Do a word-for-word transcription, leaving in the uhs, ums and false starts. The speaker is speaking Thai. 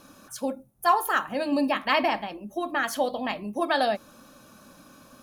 ชุดเจ้าสาวให้มึงมึงอยากได้แบบไหนมึงพูดมาโชว์ตรงไหนมึงพูดมาเลย